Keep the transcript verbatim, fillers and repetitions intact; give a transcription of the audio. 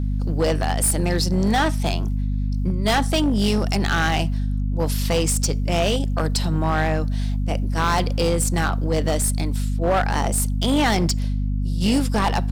with us. And there's nothing, nothing you and I will face today or tomorrow that God is not with us and for us. And you've got a